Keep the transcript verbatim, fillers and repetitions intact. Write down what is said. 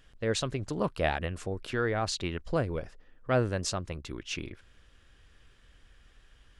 They are something to look at and for curiosity to play with, rather than something to achieve.